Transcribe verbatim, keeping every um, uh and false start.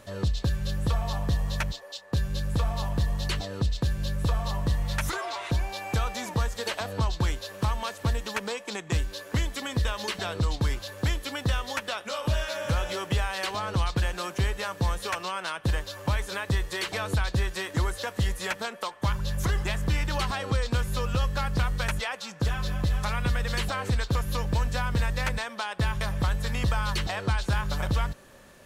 Tell these boys get the F my way. How much money do we make in a day? Mean to me that mood that no way. Mean to me that mood that no way. Dog you be I one no but no trade and punch on one out today. Boys and I J J, girls I J J. You will step P T and pen talk qua. Yes, speed to a highway no so local traffic yeah just jam. And I made a message in the torso. One jam in a den and bada. Pantini bar, Ebaza, a track.